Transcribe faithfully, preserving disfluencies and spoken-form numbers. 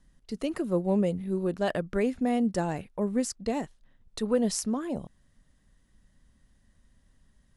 To think of a woman who would let a brave man die or risk death to win a smile.